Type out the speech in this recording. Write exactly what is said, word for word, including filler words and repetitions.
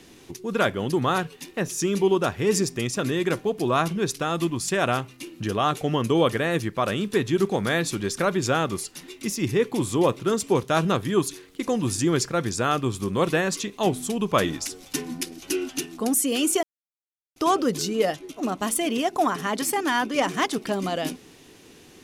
O dragão do mar é símbolo da resistência negra popular no estado do Ceará. De lá, comandou a greve para impedir o comércio de escravizados e se recusou a transportar navios que conduziam escravizados do Nordeste ao sul do país. Consciência todo dia, uma parceria com a Rádio Senado e a Rádio Câmara.